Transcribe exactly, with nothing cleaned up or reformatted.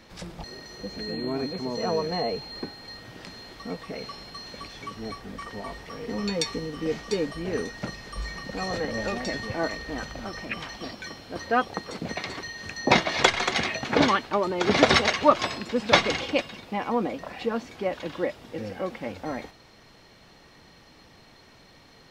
This is, you want to come this is L M A. Okay. L M A seems to be a big view. L M A. Okay. All right. Yeah. Okay. Lift up. Come on, L M A. We're just gonna, whoop. Just okay. Kick. Now, L M A, just get a grip. It's yeah. Okay. All right.